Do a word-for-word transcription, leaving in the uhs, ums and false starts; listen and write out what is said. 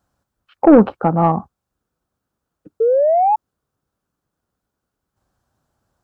飛行機かな。